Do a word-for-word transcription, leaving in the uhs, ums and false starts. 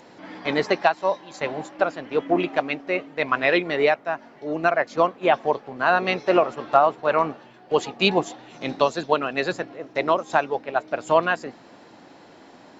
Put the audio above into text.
En este caso, y según trascendió públicamente, de manera inmediata hubo una reacción y afortunadamente los resultados fueron positivos. Entonces, bueno, en ese tenor, salvo que las personas